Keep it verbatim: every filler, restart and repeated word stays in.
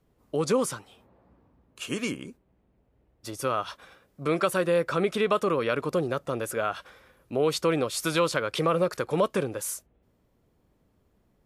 お嬢さんに。キリ？実は文化祭で紙切りバトルをやることになったんですが、もう一人の出場者が決まらなくて困ってるんです。